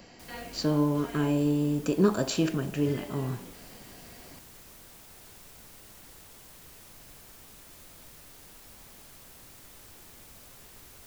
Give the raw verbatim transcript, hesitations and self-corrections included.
so I did not achieve my dream at all